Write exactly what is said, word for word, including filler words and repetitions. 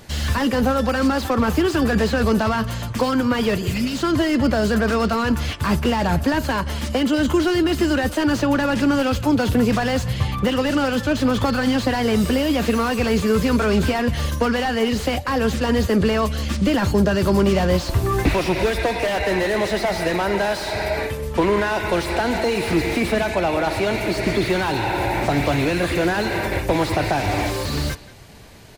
alcanzado por ambas formaciones, aunque el P S O E contaba con mayoría. Los once diputados del P P votaban a Clara Plaza. En su discurso de investidura, Chan aseguraba que uno de los puntos principales del gobierno de los próximos cuatro años será el empleo y afirmaba que la institución provincial volverá a adherirse a los planes de empleo de la Junta de Comunidades. Por supuesto que atenderemos esas demandas con una constante y fructífera colaboración institucional, tanto a nivel regional como estatal.